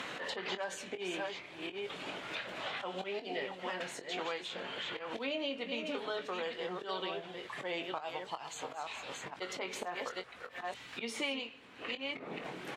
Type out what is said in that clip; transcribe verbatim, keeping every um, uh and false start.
to just be a winging it kind of situation. We need to be deliberate in building great Bible classes. It takes effort. You see,